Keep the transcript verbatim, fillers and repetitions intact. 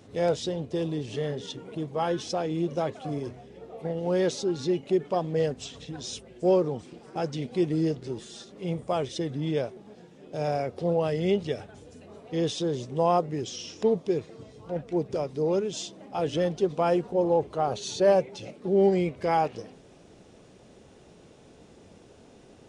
essa inteligência que vai sair daqui com esses equipamentos que foram adquiridos em parceria eh, com a Índia, esses nobres supercomputadores, a gente vai colocar sete, um em cada.